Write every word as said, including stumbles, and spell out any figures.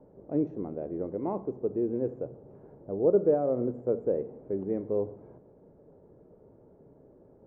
Einshim on that. You don't get Malchus, but there's an Issa. Now, what about on Mitzvah say? For example,